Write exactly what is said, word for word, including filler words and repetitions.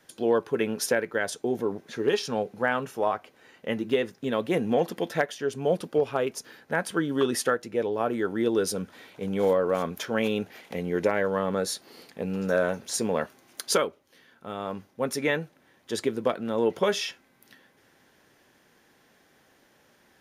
explore putting static grass over traditional ground flock, and to give, you know, again, multiple textures, multiple heights. That's where you really start to get a lot of your realism in your um, terrain and your dioramas and uh, similar. So, um, once again, just give the button a little push.